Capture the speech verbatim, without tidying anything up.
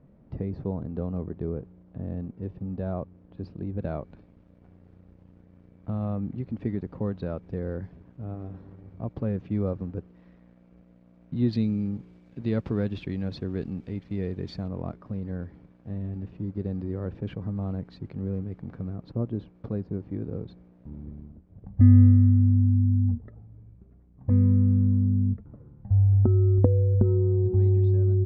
tasteful and don't overdo it. And if in doubt, just leave it out. Um, you can figure the chords out there. Uh, I'll play a few of them, but using the upper register, you notice they're written eight V A, they sound a lot cleaner. And if you get into the artificial harmonics, you can really make them come out. So I'll just play through a few of those. The major seventh.